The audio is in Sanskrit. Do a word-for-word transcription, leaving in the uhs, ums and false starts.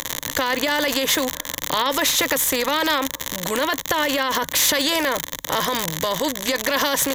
कार्यालयेषु आवश्यकसेवानां गुणवत्तायाः क्षयेन अहं बहु व्यग्रः अस्मि।